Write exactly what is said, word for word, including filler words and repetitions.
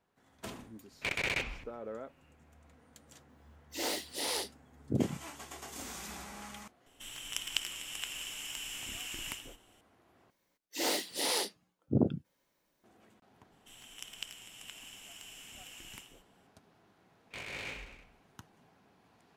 Just start her up.